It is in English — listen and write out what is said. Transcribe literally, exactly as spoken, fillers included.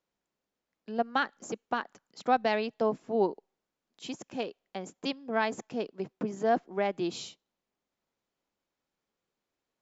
Lemak Siput Strawberry Tofu Cheesecake and steamed rice cake with preserved radish